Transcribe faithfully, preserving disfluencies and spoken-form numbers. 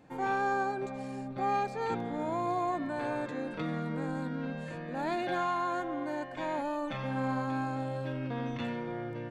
Found but a poor murdered woman laid on the cold ground.